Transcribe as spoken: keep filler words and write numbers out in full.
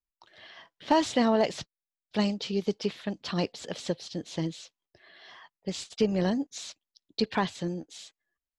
Firstly, I will explain to you the different types of substances. There's stimulants, depressants,